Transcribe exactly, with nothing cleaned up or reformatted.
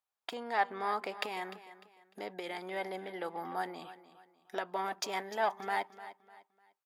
ki ngat mo keken me bedo anywali me lobo moni labongo tyen lok mac